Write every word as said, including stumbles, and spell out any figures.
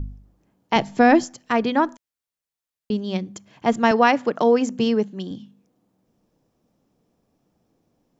At first, I did not think it was convenient, as my wife would always be with me.